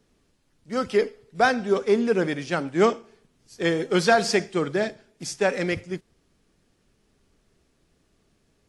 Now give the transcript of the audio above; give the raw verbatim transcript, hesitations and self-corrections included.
Diyor ki ben diyor elli lira vereceğim diyor. Ee, özel sektörde ister emeklilik